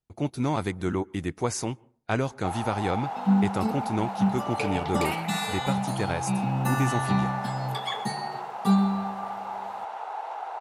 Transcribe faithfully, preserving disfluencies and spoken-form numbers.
contenant avec de l'eau et des poissons, alors qu'un vivarium est un contenant qui peut contenir de l'eau, des parties terrestres ou des amphibiens.